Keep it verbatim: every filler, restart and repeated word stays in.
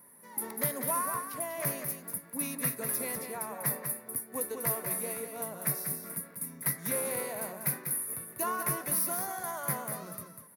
Then why can't we be content, y'all, with the love He gave us? Yeah, God gave His Son